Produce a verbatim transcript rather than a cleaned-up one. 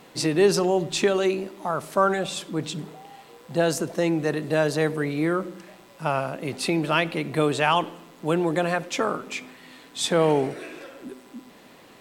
It is a little chilly. Our furnace, which does the thing that it does every year, uh, it seems like it goes out when we're going to have church. So